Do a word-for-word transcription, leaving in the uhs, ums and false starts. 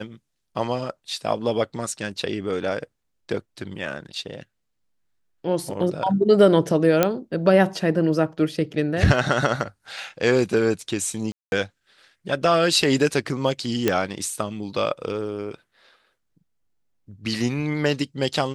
Ama işte abla bakmazken çayı böyle döktüm yani şeye Olsun. O orada. zaman bunu da not alıyorum. Bayat çaydan uzak dur şeklinde. Evet, evet, kesinlikle. Ya daha şeyde takılmak iyi yani İstanbul'da e, bilinmedik mekan